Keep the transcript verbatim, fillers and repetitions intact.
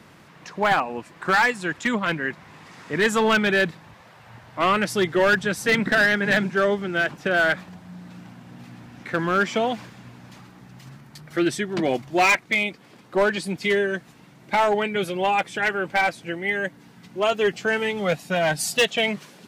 twelve. Chrysler two hundred. It is a limited. Honestly gorgeous. Same car Eminem drove in that uh, commercial for the Super Bowl. Black paint, gorgeous interior, power windows and locks, driver and passenger mirror, leather trimming with uh, stitching.